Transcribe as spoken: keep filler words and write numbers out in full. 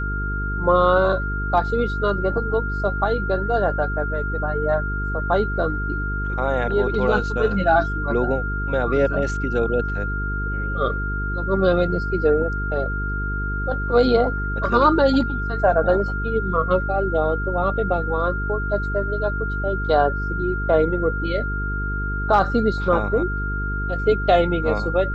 मैं काशी विश्वनाथ गया था, लोग सफाई गंदा ज्यादा कर रहे थे भाई यार, सफाई कम थी। हाँ यार, ये वो इस थोड़ा बात से सा मैं निराश हुआ था लोगों में थोड़ा सा। अवेयरनेस की जरूरत है। हाँ, हम्म, लोगों में अवेयरनेस की जरूरत है, बट वही है। मतलब। हाँ, मैं ये पूछना चाह रहा था, हाँ जैसे हाँ। कि महाकाल जाओ तो वहां पे भगवान को टच करने का कुछ है क्या? जैसे कि टाइमिंग होती है काशी हाँ विश्वनाथ में, हाँ। ऐसे एक टाइमिंग है हाँ सुबह